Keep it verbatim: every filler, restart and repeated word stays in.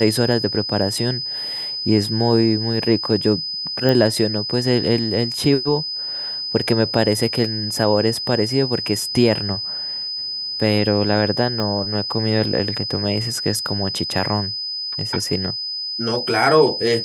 seis horas de preparación y es muy, muy rico. Yo relaciono pues el, el, el chivo porque me parece que el sabor es parecido porque es tierno, pero la verdad no, no he comido el, el que tú me dices que es como chicharrón. Ese sí no. No, claro,